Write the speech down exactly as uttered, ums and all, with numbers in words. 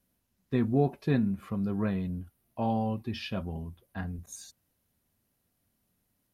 They walked in from the rain all dishevelled and